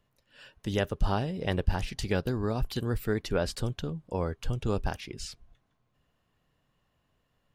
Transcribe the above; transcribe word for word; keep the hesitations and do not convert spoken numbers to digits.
The Yavapai and Apache together were often referred to as Tonto or Tonto Apaches.